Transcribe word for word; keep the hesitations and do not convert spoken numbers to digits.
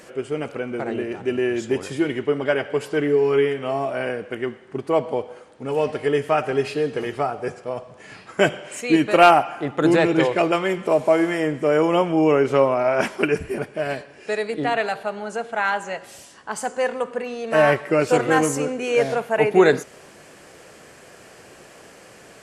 La persona prende delle, delle decisioni che poi magari a posteriori, no? eh, perché purtroppo una volta che le hai fatte le scelte, le hai fatte. No? Sì, quindi tra il progetto... un riscaldamento a pavimento e un a muro, insomma, eh, voglio dire... Eh, per evitare il... la famosa frase, a saperlo prima, ecco, tornassi saperlo... indietro, eh. farei... Oppure...